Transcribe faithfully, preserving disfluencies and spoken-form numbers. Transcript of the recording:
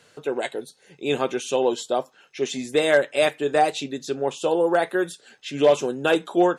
Hunter records, Ian Hunter solo stuff. So she's there. After that, she did some more solo records. She was also in Night Court.